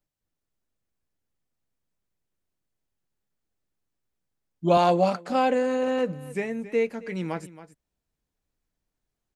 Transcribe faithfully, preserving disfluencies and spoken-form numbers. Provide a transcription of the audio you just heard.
うわ、わかる。前提確認マジ